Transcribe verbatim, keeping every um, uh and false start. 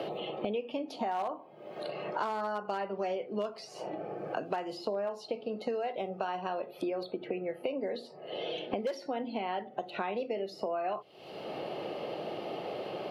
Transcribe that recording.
And you can tell uh, by the way it looks, uh, by the soil sticking to it, and by how it feels between your fingers. And this one had a tiny bit of soil.